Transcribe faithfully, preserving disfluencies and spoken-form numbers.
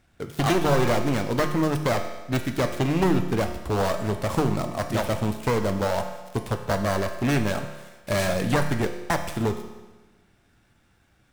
För det var ju räddningen. Och där kan man väl säga att vi fick absolut rätt på rotationen. Att inflationströjan var på toppen med alla på linjen. Eh, jag tycker absolut